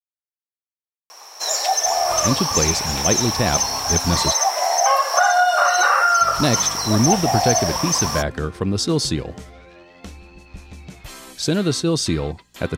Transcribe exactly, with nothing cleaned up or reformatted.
into place and lightly tap if necessary. Next, remove the protective adhesive backer from the sill seal. Center the sill seal at the